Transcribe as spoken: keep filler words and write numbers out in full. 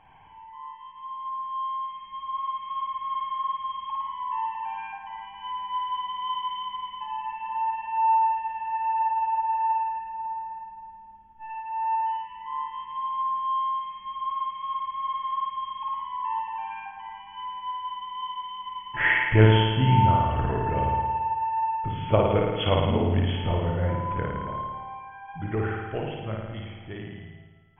Štěstí národa za zrcadlo vystavené těla, kdož poznat chtějí.